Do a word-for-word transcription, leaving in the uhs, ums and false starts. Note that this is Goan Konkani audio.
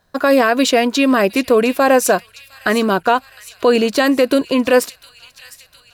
म्हाका ह्या विशयांची म्हायती थोडी फार आसा आनी म्हाका पयलींच्यान तेतूंत इंट्रस्ट